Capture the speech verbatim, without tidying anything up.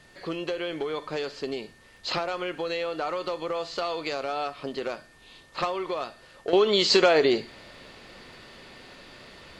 군대를 모욕하였으니 사람을 보내어 나로 더불어 싸우게 하라 한지라. 사울과 온 이스라엘이